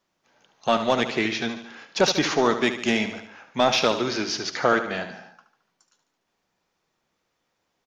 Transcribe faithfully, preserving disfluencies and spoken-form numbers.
On one occasion, just before a big game, Masha loses his card men.